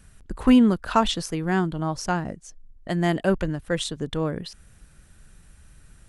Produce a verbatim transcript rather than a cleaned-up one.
The queen looked cautiously round on all sides, and then opened the first of the doors.